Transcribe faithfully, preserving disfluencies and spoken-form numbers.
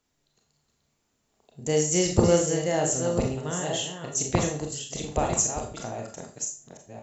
да здесь было завязано понимаешь а теперь он будет трепаться какая то